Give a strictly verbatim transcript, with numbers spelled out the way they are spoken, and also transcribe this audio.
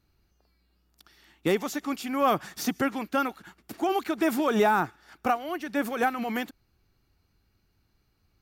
E aí você continua se perguntando, como que eu devo olhar? Para onde eu devo olhar no momento?